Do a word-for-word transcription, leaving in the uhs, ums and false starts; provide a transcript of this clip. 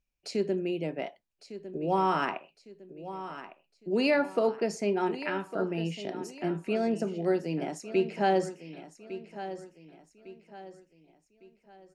to the meat of it. To the meat Why? To the meat Why? We are focusing on we affirmations focusing on and feelings of worthiness, feelings because, of worthiness because, because, because, because, because